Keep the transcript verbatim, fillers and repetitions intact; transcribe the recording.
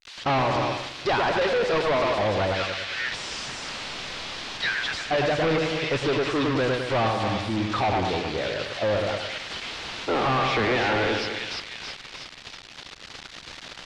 Um, yeah, I think it's overall alright. Uh, definitely, it's an improvement from the Call Me Maybe area. Oh, yeah. Oh, sure, yeah. It's,